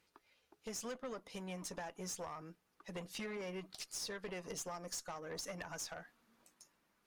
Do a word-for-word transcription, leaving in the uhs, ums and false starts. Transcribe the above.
His liberal opinions about Islam have infuriated conservative Islamic scholars and Azhar.